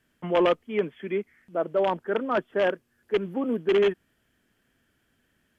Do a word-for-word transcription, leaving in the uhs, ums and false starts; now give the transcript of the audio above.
وڵاتیان سووری بەردەوامکردنا سەر کردبوون و درێژ